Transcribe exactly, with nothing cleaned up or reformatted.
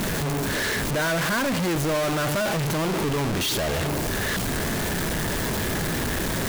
در هر هزار نفر احتمال کدوم بیشتره؟